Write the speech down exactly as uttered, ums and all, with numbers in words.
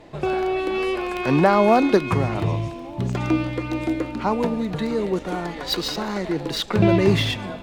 And now underground, how will we deal with our society of discrimination?